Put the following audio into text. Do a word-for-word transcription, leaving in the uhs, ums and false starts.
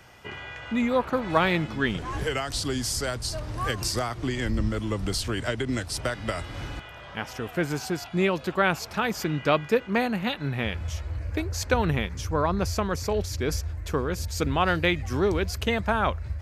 New Yorker Ryan Green. It actually sets exactly in the middle of the street. I didn't expect that. Astrophysicist Neil deGrasse Tyson dubbed it Manhattanhenge. Think Stonehenge, where on the summer solstice, tourists and modern-day druids camp out.